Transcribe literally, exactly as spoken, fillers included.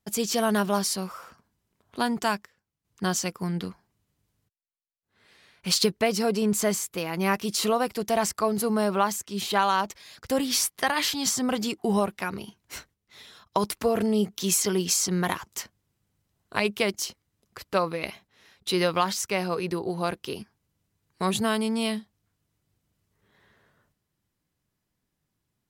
a cítila na vlasoch. Len tak, na sekundu. Ešte päť hodín cesty a nejaký človek tu teraz konzumuje vlašský šalát, ktorý strašne smrdí uhorkami. Odporný kyslý smrad. Aj keď, kto vie, či do vlašského idú uhorky. Možno ani nie.